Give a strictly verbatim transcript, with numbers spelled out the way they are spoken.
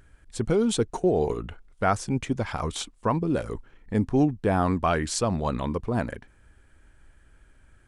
Suppose a cord fastened to the house from below and pulled down by someone on the planet.